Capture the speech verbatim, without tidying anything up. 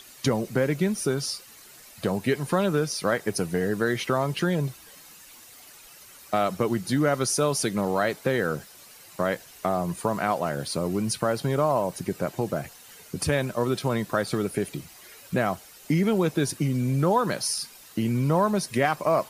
don't bet against this. Don't get in front of this, right? It's a very, very strong trend. Uh, but we do have a sell signal right there, right, um, from Outlier. So it wouldn't surprise me at all to get that pullback. The ten over the twenty, price over the fifty. Now, even with this enormous, enormous gap up